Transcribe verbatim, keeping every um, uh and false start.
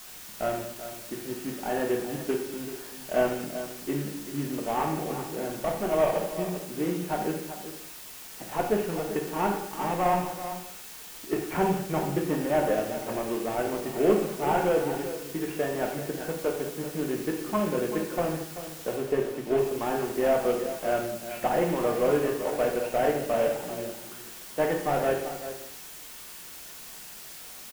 ähm, definitiv einer der beliebtesten ähm, in, in diesem Rahmen. Und ähm, was man aber auch sehen kann, ist, es hat ja schon was getan, aber es kann noch ein bisschen mehr werden, kann man so sagen. Und die große Frage, die viele stellen, ja, wie betrifft das jetzt nicht nur den Bitcoin, weil der Bitcoin, das ist jetzt die große Meinung, der wird ähm, steigen oder soll jetzt auch weiter steigen, weil, äh, ich sage jetzt mal, seit